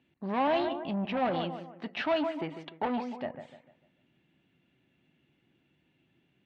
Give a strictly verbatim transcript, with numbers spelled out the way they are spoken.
Roy enjoys the choicest oysters.